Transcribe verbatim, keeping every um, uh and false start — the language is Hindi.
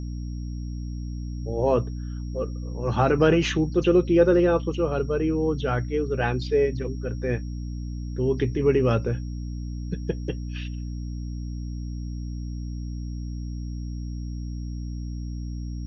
बहुत। और और हर बारी शूट तो चलो किया था, लेकिन आप सोचो हर बारी वो जाके उस रैंप से जंप करते हैं, तो वो कितनी बड़ी बात है।